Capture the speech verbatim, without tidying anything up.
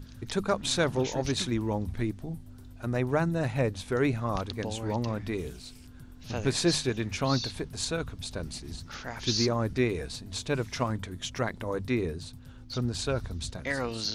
It took up several obviously wrong people, and they ran their heads very hard against Board. wrong ideas, and persisted in trying to fit the circumstances Crafts. to the ideas instead of trying to extract ideas from the circumstances. Arrows.